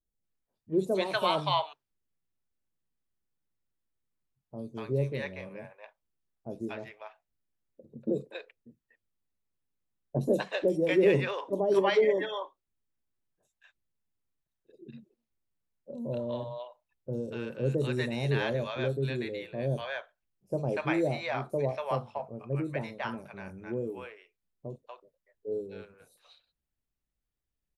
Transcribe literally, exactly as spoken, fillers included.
วิศววิศกรวะคอมเอาจริงเอาจพี่ก็ริงพี่เก่งก็เก่งเลยนะเนี่ยอันเนี้ยเอาจริงนะ เอาจริงปะ ก็เยอะก็อเยยู่อะอยู่ก็ไม่ก็เยอะอยู่ไม่เยอะอยู่อ๋ออ๋อเออเอเออเออเออแต่ดีเออแต่ดีนะถือนะว่าแบบถือว่าแบบเลือกได้ดีเลือกได้ดีเลยเพราะแบบสมัยสมัพี่อ่ะยพี่อะวิศวะวิศคอมวะคอมมันอะมันไม่ได้ดังขไม่ได้ดังนาดนั้นขนาดนั้นเว้ยเว้ยเขาเขาเออเออ